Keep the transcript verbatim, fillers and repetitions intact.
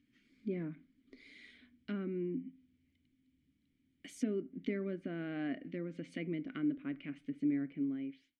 Yeah. Um, so there was a there was a segment on the podcast This American Life